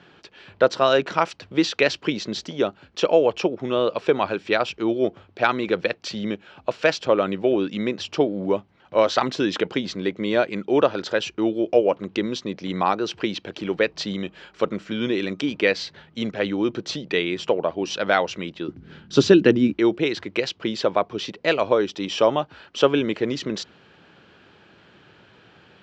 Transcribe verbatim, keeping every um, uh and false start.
der træder i kraft, hvis gasprisen stiger til over to hundrede og femoghalvfjerds euro per megawatt-time og fastholder niveauet i mindst to uger. Og samtidig skal prisen ligge mere end otteoghalvtreds euro over den gennemsnitlige markedspris per kilowatt-time for den flydende L N G-gas i en periode på ti dage, står der hos Erhvervsmediet. Så selv da de europæiske gaspriser var på sit allerhøjeste i sommer, så vil mekanismen